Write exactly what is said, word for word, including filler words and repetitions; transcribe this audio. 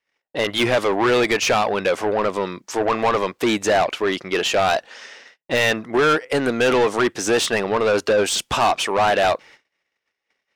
and you have a really good shot window for one of them, for when one of them feeds out to where you can get a shot. And we're in the middle of repositioning, and one of those does just pops right out.